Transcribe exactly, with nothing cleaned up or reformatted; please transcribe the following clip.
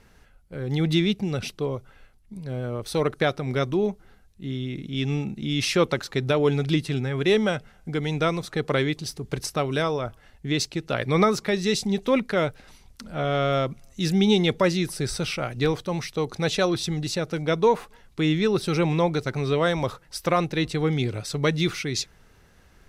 Неудивительно, что в сорок пятом году и, и, и еще, так сказать, довольно длительное время гоминдановское правительство представляло весь Китай. Но, надо сказать, здесь не только э, изменение позиции США. Дело в том, что к началу семидесятых годов появилось уже много так называемых стран третьего мира, освободившиеся